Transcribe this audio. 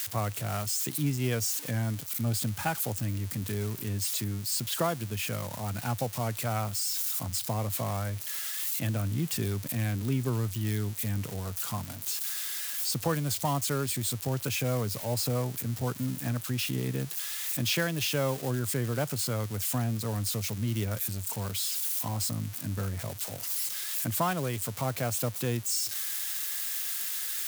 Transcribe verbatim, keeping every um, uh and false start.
podcasts, the easiest and most impactful thing you can do is to subscribe to the show on Apple Podcasts, on Spotify, and on YouTube, and leave a review and or comment. Supporting the sponsors who support the show is also important and appreciated. And sharing the show or your favorite episode with friends or on social media is, of course, awesome and very helpful. And finally, for podcast updates,